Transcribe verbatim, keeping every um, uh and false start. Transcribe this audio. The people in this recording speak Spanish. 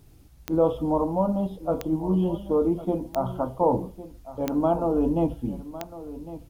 Los mormones atribuyen su origen a Jacob, hermano de Nefi.